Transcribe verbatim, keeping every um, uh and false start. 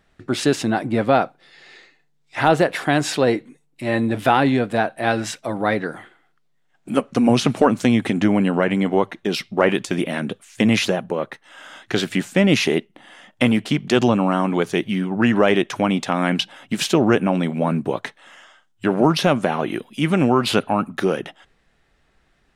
persist and not give up. How does that translate and the value of that as a writer? The, the most important thing you can do when you're writing a book is write it to the end. Finish that book. Because if you finish it and you keep diddling around with it, you rewrite it twenty times, you've still written only one book. Your words have value, even words that aren't good.